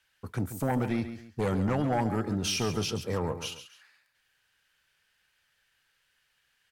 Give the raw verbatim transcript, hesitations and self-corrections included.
or conformity. They are no longer in the service of Eros.